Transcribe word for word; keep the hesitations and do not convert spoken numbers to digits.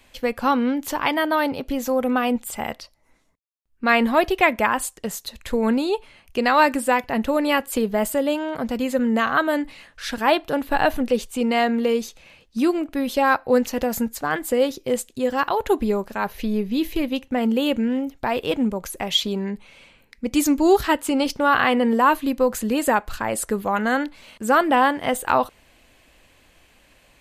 Willkommen zu einer neuen Episode Mindset. Mein heutiger Gast ist Toni, genauer gesagt Antonia C. Wesseling. Unter diesem Namen schreibt und veröffentlicht sie nämlich Jugendbücher und zwanzig zwanzig ist ihre Autobiografie Wie viel wiegt mein Leben bei Eden Books erschienen. Mit diesem Buch hat sie nicht nur einen Lovely Books Leserpreis gewonnen, sondern es auch